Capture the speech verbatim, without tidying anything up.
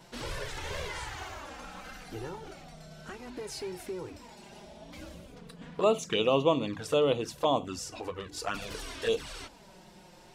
First place. You know, I got that same feeling. Well, that's good. I was wondering, because they were his father's hover boots, and it